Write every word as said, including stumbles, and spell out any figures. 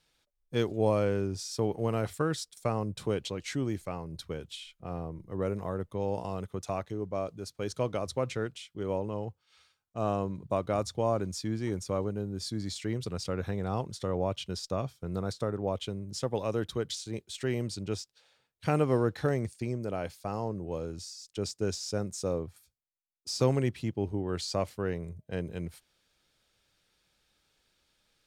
It was so when I first found Twitch, like truly found Twitch, um, I read an article on Kotaku about this place called God Squad Church. We all know um, about God Squad and Susie. And so I went into Susie's streams and I started hanging out and started watching his stuff. And then I started watching several other Twitch streams, and just kind of a recurring theme that I found was just this sense of so many people who were suffering and, and